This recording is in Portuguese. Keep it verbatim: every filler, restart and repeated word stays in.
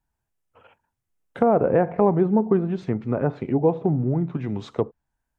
Cara, é aquela mesma coisa de sempre, né? É assim, eu gosto muito de música